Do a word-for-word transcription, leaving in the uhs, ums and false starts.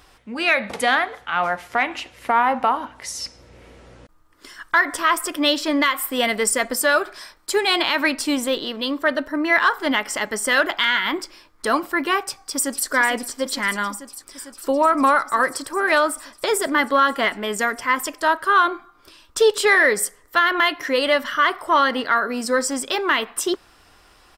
We are done our French fry box. Artastic Nation, that's the end of this episode. Tune in every Tuesday evening for the premiere of the next episode, and don't forget to subscribe to the channel. For more art tutorials, visit my blog at ms artastic dot com. Teachers, find my creative, high-quality art resources in my T